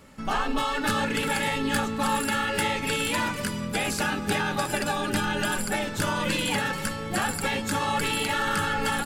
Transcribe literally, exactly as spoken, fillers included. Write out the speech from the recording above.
Vámonos ribereños con alegría, que Santiago perdona las fechorías, las fechorías.